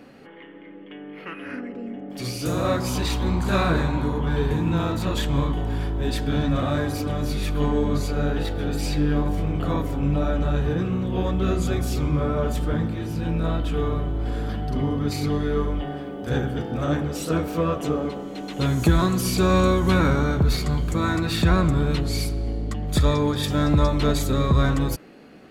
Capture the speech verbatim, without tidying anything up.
Du sagst, ich bin klein, du behinderter Schmuck. Ich bin eins neunzig groß, ich piss hier auf den Kopf. In deiner Hinrunde singst du mehr als Frankie Sinatra. Du bist so jung, David, nein, ist dein Vater. Dein ganzer Rap ist nur peinlicher Mist. Traurig, wenn dein bester rein ist.